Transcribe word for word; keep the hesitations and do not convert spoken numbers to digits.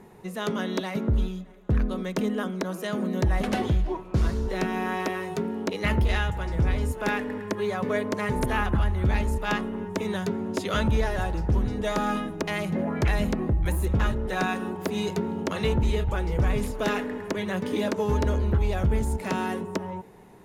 Is a man like me? I go make it long, no say who no like me. My dad, in a cap on the right spot. We a work non-stop on the right spot. You know, she want give all the bunda. Hey, hey, messy out that feel. Money be up on the right spot. We not care about nothing, we a risk call.